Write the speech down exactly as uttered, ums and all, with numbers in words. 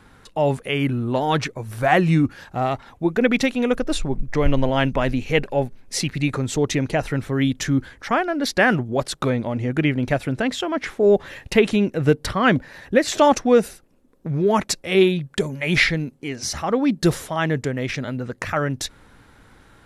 of a large value. Uh, we're going to be taking a look at this. We're joined on the line by the head of C P D Consortium, Catherine Fourie, to try and understand what's going on here. Good evening, Catherine. Thanks so much for taking the time. Let's start with what a donation is. How do we define a donation under the current